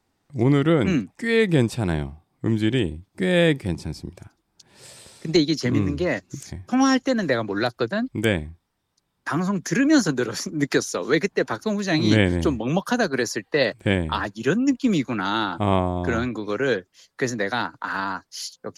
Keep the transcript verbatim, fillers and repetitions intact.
오늘은 음. 꽤 괜찮아요. 음질이 꽤 괜찮습니다. 근데 이게 재밌는 음. 게 네. 통화할 때는 내가 몰랐거든. 네. 방송 들으면서 늘, 느꼈어. 왜 그때 박동 부장이 네네. 좀 먹먹하다 그랬을 때, 네. 아, 이런 느낌이구나. 아. 그런 그거를. 그래서 내가, 아,